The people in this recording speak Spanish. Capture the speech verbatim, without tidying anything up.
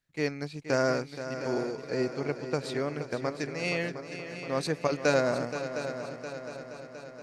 que necesitas, tipo, eh, tu reputación, necesitas mantener, no hace falta